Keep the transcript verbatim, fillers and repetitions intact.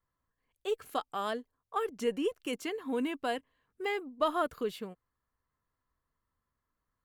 ایک فعال اور جدید کچن ہونے پر میں بہت خوش ہوں۔